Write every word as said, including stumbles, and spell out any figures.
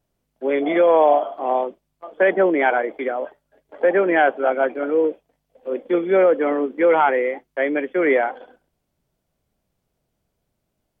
ဝင်ပြီးတော့ဆွဲထုတ်နေရတာရှိတာပေါ့ဆွဲထုတ်နေရဆိုတာကကျွန်တော်တို့ဟိုကြိုပြီးတော့ကျွန်တော်တို့ပြောထားတယ်ဒါပေမဲ့တချို့တွေက